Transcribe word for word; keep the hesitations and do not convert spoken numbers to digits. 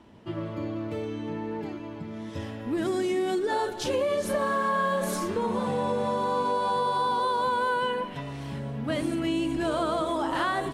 Will you love Jesus more when we go